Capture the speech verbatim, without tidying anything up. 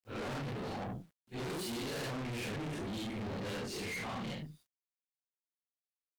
呃观点不同，尤其在关于神秘主义运动的解释方面。